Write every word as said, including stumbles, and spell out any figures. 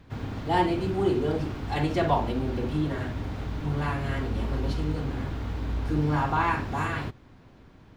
และอันนี้พี่พูดอีกเรื่องอันนี้จะบอกในมุมเป็นพี่นะมึงลางานอย่างเงี้ยมันไม่ใช่เรื่องนะคือมึงลาบ้างได้